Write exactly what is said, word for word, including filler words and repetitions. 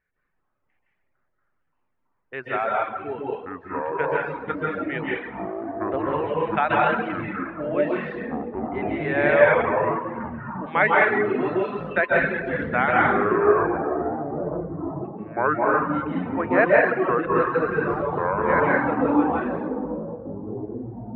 Exato, pô. Fica assim comigo. Então, o cara hoje, ele é o mais perigoso técnico, tá? O mais conhece a história da seleção, conhece a